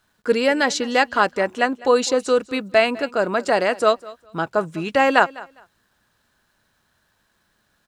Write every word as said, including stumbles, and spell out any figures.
सक्रीय नाशिल्ल्या खात्यांतल्यान पयशे चोरपी बँक कर्मचाऱ्याचो म्हाका वीट आयला.